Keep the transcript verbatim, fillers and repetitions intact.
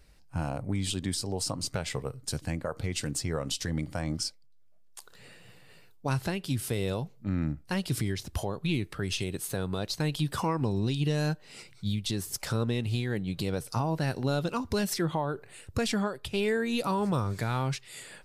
Uh, we usually do a little something special to, to thank our patrons here on Streaming Things. Well, thank you, Phil. Mm. Thank you for your support. We appreciate it so much. Thank you, Carmelita. You just come in here and you give us all that love. And oh, bless your heart. Bless your heart, Carrie. Oh, my gosh.